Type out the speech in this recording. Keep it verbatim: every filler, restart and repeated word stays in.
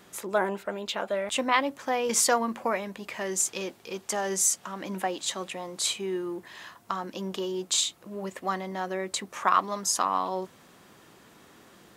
to learn from each other. Dramatic play is so important because it, it does um, invite children to um, engage with one another, to problem solve.